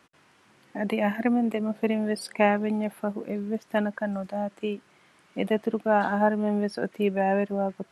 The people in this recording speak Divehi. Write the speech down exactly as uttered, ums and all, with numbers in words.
އަދި އަހަރެމެން ދެމަފިރިންވެސް ކައިވެންޏެއް ފަހު އެއްވެސް ތަނަކަށް ނުދާތީ އެދަތުރުގައި އަހަރެމެންވެސް އޮތީ ބައިވެރިވާގޮތެއް